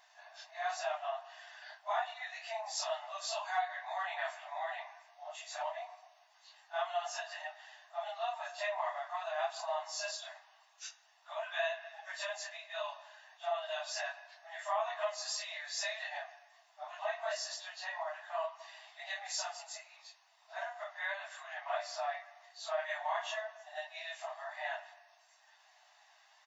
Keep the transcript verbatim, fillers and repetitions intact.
Yes, Abner. Why do you, the king's son, look so haggard morning after morning? Won't you tell me? Amnon said to him, I'm in love with Tamar, my brother Absalom's sister. Go to bed and pretend to be ill, Jonadab said. When your father comes to see you, say to him, I would like my sister Tamar to come and give me something to eat. Let her prepare the food in my sight, so I may watch her and then eat it from her hand.